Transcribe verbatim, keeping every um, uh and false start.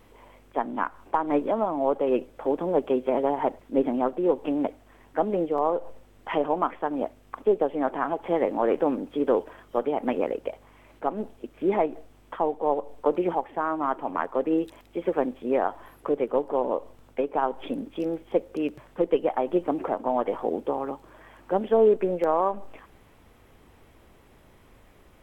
鎮壓，但係因為我哋普通嘅記者咧係未曾有呢個經歷，咁變咗係好陌生嘅，即係就算有坦克車嚟，我哋都唔知道嗰啲係乜嘢嚟嘅。咁只係透過嗰啲學生啊，同埋嗰啲知識分子啊，佢哋嗰個比較前瞻式啲，佢哋嘅危機感強過我哋好多咯。咁所以變咗。